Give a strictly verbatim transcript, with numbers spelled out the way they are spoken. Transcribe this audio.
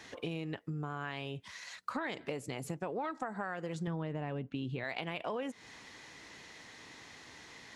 in my current business. If it weren't for her, there's no way that I would be here. And I always